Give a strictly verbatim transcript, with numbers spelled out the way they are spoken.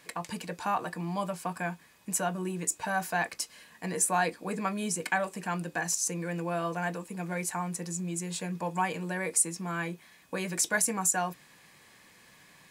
I'll pick it apart like a motherfucker until I believe it's perfect. And it's like, with my music, I don't think I'm the best singer in the world, and I don't think I'm very talented as a musician, but writing lyrics is my way of expressing myself.